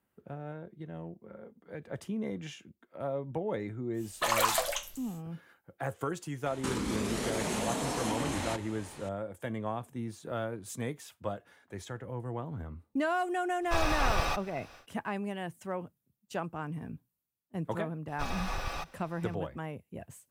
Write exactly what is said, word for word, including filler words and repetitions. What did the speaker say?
uh, you know, uh, a, a teenage uh, boy who is. Uh, at first, he thought he was uh, watching for a moment. He thought he was uh, fending off these uh, snakes, but they start to overwhelm him. No, no, no, no, no. Okay, I'm gonna throw, jump on him, and throw okay. him down. Cover him with my yes.